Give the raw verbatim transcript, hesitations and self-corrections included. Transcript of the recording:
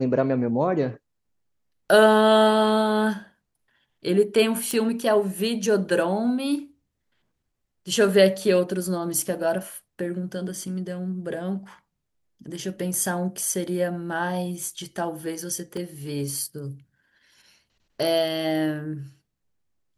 lembrar minha memória. Ahn, ele tem um filme que é o Videodrome. Deixa eu ver aqui outros nomes que agora, perguntando assim, me deu um branco. Deixa eu pensar um que seria mais de talvez você ter visto. É...